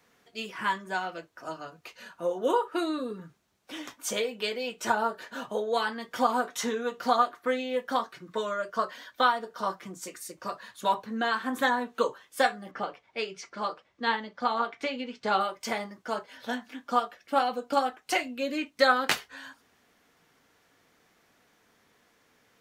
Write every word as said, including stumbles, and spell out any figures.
The hands of a clock, oh woohoo! Tickety tock, one o'clock, two o'clock, three o'clock and four o'clock, five o'clock and six o'clock. Swapping my hands now, go. Seven o'clock, eight o'clock, nine o'clock, tickety tock, ten o'clock, eleven o'clock, twelve o'clock, tickety tock.